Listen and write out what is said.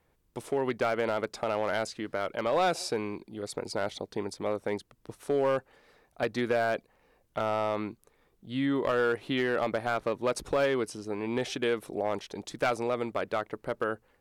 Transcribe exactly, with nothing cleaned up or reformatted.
Before we dive in, I have a ton I want to ask you about M L S and U S men's national team and some other things. But before I do that, um, you are here on behalf of Let's Play, which is an initiative launched in two thousand eleven by Doctor Pepper